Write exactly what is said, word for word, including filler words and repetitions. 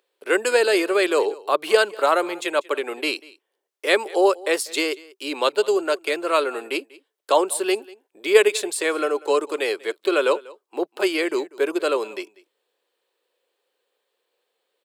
రెండు వేల ఇరవైలో అభియాన్ ప్రారంభించినప్పటి నుండి ఎంఓఎస్జె ఈ మద్దతు ఉన్న కేంద్రాల నుండి కౌన్సెలింగ్, డి అడిక్షన్ సేవలను కోరుకునే వ్యక్తులలో ముప్పై ఏడు పెరుగుదల ఉంది.